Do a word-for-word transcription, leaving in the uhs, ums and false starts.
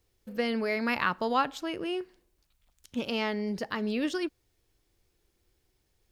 I've been wearing my Apple Watch lately, and I'm usually